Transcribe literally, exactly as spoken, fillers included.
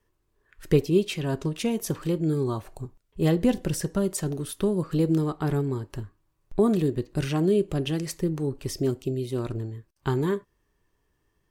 В пять вечера отлучается в хлебную лавку, и Альберт просыпается от густого хлебного аромата. Он любит ржаные поджаристые булки с мелкими зернами. Она